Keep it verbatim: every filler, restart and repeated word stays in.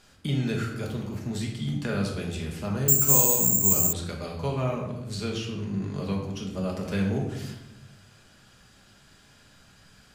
Innych gatunków muzyki. Teraz będzie flamenco, była muzyka barkowa w zeszłym roku czy dwa lata temu.